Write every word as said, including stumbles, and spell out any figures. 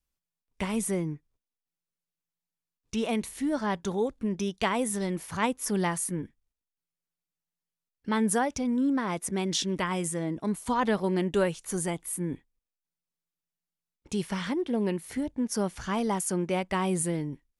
Geiseln. Die Entführer drohten, die Geiseln freizulassen. Man sollte niemals Menschen geiseln, um Forderungen durchzusetzen. Die Verhandlungen führten zur Freilassung der Geiseln.